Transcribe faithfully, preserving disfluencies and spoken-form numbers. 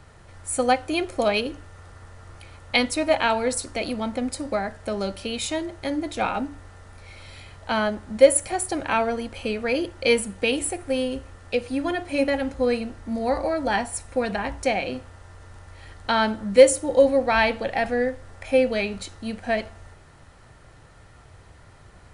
Select the employee, enter the hours that you want them to work, the location, and the job. Um, this custom hourly pay rate is basically if you want to pay that employee more or less for that day, um, this will override whatever pay wage you put